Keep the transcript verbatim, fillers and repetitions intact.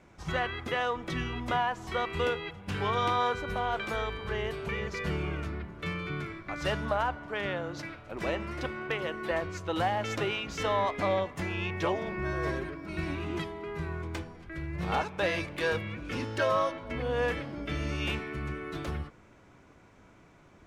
Sat down to my supper, was a bottle of red whiskey. I said my prayers and went to bed. That's the last they saw of me. Don't murder me, I beg of you, don't murder me.